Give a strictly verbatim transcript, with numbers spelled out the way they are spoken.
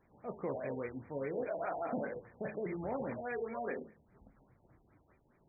Of course, we're waiting for you. Good morning. Hi, good morning.